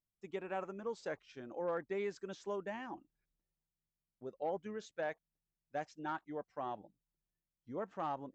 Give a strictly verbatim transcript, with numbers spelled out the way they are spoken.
to get it out of the middle section, or our day is going to slow down. With all due respect, that's not your problem. Your problem